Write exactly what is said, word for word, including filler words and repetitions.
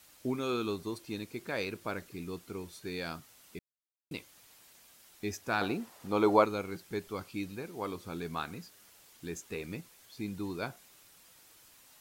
Uno de los dos tiene que caer para que el otro sea el... Stalin no le guarda respeto a Hitler o a los alemanes, les teme, sin duda.